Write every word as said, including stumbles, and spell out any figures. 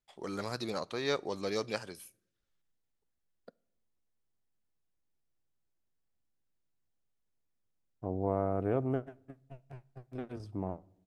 ولا مهدي بن عطية ولا رياض محرز؟ هو رياض محرز، ما